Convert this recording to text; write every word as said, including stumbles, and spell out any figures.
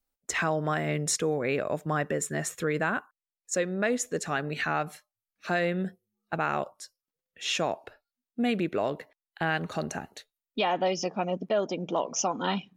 tell my own story of my business through that. So most of the time we have home, about, shop, maybe blog, and contact. Yeah, those are kind of the building blocks, aren't they?